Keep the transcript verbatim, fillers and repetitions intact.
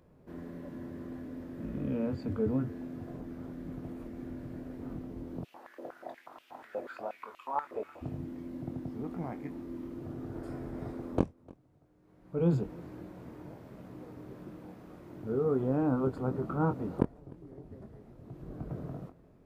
Yeah, that's a good one. Looks like a floppy. It's looking like it. What is it? Oh yeah, it looks like a crappie.